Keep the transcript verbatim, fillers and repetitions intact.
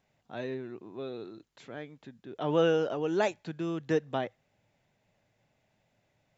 I will trying to do I will I will like to do dirt bike